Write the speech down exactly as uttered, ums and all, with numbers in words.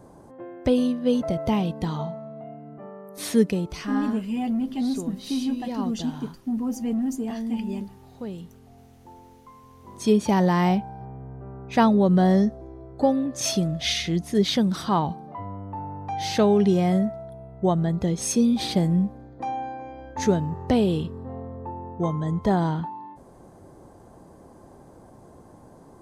卑微的带祷，赐给他所需要的恩惠。接下来，让我们恭请十字圣号，收敛我们的心神，准备我们的